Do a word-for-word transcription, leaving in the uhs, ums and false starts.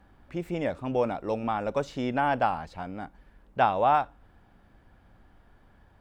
พี่ซีเนียร์ข้างบนอะลงมาแล้วก็ชี้หน้าด่าฉันอะด่าว่า